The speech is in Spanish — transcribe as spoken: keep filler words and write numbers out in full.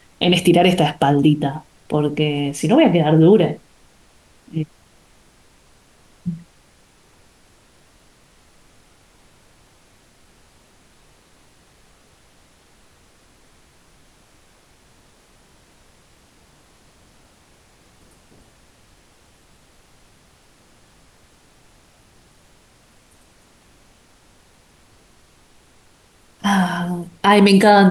en estirar esta espaldita, porque si no voy a quedar dura. Eh, Ah, ay, me encanta.